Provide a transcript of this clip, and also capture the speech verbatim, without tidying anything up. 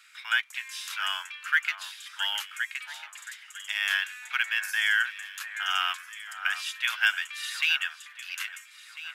collected some crickets, small crickets, and put them in there. Um, I still haven't seen them eat it.